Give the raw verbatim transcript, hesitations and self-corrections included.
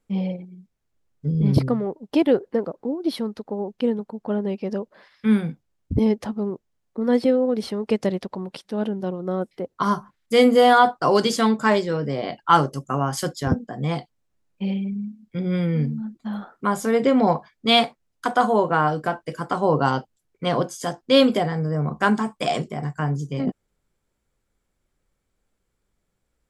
えーね、しかうん。も受ける、なんかオーディションとか受けるのかわからないけど、うん。ね、多分同じオーディション受けたりとかもきっとあるんだろうなって。あ、全然あった。オーディション会場で会うとかはしょっちゅうあったね。えー、うん。そうなんだ。まあ、それでもね、片方が受かって片方がね、落ちちゃって、みたいなのでも頑張って、みたいな感じで